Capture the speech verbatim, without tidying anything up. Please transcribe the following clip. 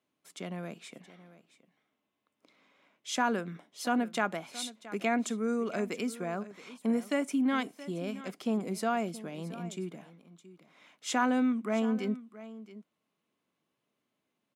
generation. Shallum, son of Jabesh, began to rule over Israel in the thirty-ninth year of King Uzziah's reign in Judah. Shallum reigned in